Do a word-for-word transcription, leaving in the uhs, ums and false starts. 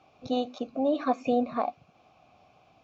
कि कितनी हसीन है।